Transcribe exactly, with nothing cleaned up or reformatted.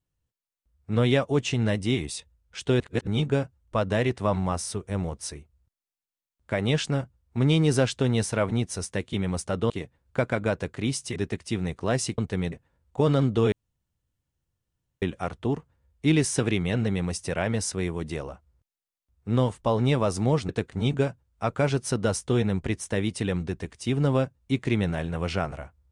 Но я очень надеюсь, что эта книга подарит вам массу эмоций. Конечно, мне ни за что не сравнится с такими мастодонтами, как Агата Кристи, детективной классиками, Конан Дойль, Артур, или с современными мастерами своего дела. Но вполне возможно, эта книга окажется достойным представителем детективного и криминального жанра.